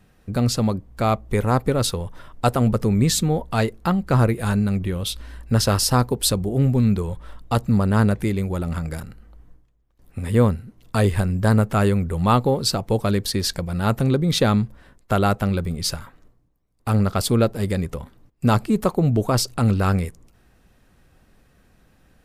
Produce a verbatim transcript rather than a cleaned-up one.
hanggang sa magkapira-piraso at ang bato mismo ay ang kaharian ng Diyos na sasakop sa buong mundo at mananatiling walang hanggan. Ngayon ay handa na tayong dumako sa Apokalipsis Kabanatang labing siyam, talatang labing isa. Ang nakasulat ay ganito, "Nakita kong bukas ang langit,